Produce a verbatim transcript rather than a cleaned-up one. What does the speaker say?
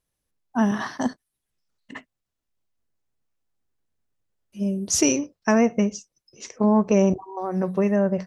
Ah, eh, sí, a veces. Es como que no, no puedo dejar.